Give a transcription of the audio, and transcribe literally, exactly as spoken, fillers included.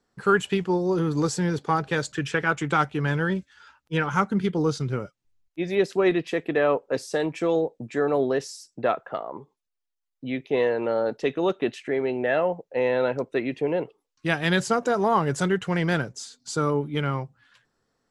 encourage people who's listening to this podcast to check out your documentary. You know, how can people listen to it? Easiest way to check it out, essential journalists dot com. You can uh, take a look. It's streaming now, and I hope that you tune in. Yeah, and it's not that long. It's under twenty minutes. So, you know,